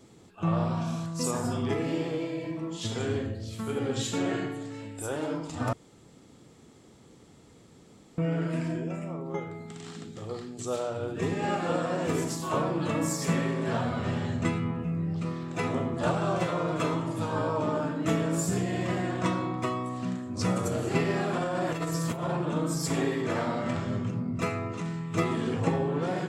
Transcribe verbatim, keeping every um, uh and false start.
Achtsam leben, Schritt für Schritt, der Tag. Unser Lehrer ist von uns gegangen und darum wollen wir sehen. Unser Lehrer ist von uns gegangen, wir holen